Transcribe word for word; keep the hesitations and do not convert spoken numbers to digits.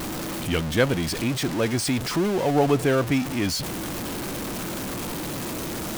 Youngevity's ancient legacy, true aromatherapy, is